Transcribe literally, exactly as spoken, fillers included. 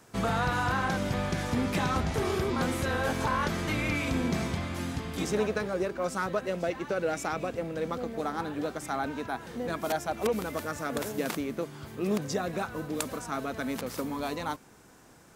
Di sini kita ngelihat kalau sahabat yang baik itu adalah sahabat yang menerima kekurangan dan juga kesalahan kita. Dan pada saat lu mendapatkan sahabat sejati itu, lu jaga hubungan persahabatan itu. Semoga aja nanti